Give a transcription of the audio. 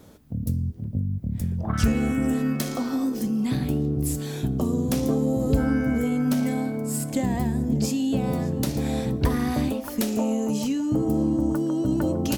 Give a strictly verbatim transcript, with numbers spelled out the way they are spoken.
During all the nights, only nostalgia, I feel you.